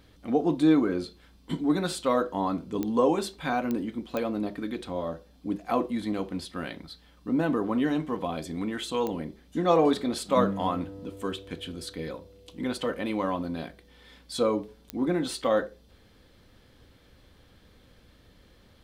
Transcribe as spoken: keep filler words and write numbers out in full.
And what we'll do is, we're going to start on the lowest pattern that you can play on the neck of the guitar without using open strings. Remember, when you're improvising, when you're soloing, you're not always going to start on the first pitch of the scale. You're going to start anywhere on the neck. So we're going to just start